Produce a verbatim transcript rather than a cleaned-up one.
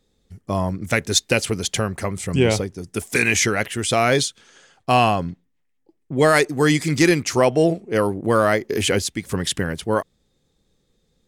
Um, in fact, this that's where this term comes from. Yeah. It's like the, the finisher exercise. Um, where I where you can get in trouble, or where I I speak from experience, where